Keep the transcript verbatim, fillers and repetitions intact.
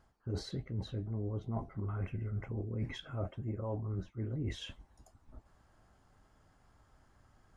The second single was not promoted until weeks after the album's release.